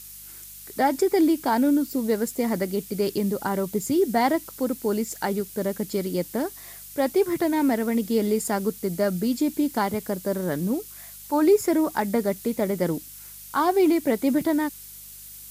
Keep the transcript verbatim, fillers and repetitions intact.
ರಾಜ್ಯದಲ್ಲಿ ಕಾನೂನು ಸುವ್ಯವಸ್ಥೆ ಹದಗೆಟ್ಟಿದೆ ಎಂದು ಆರೋಪಿಸಿ ಬ್ಯಾರಕ್ಪುರ ಪೊಲೀಸ್ ಆಯುಕ್ತರ ಕಚೇರಿಯತ್ತ ಪ್ರತಿಭಟನಾ ಮೆರವಣಿಗೆಯಲ್ಲಿ ಸಾಗುತ್ತಿದ್ದ ಬಿಜೆಪಿ ಕಾರ್ಯಕರ್ತರನ್ನು ಪೊಲೀಸರು ಅಡ್ಡಗಟ್ಟಿ ತಡೆದರು. ಆ ವೇಳೆ ಪ್ರತಿಭಟನಾ